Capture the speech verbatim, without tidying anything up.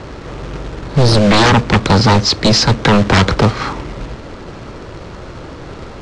Сбер, показать список контактов.